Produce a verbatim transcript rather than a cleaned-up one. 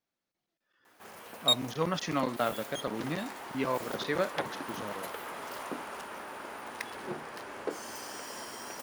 Al Museu Nacional d'Art de Catalunya hi ha obra seva exposada.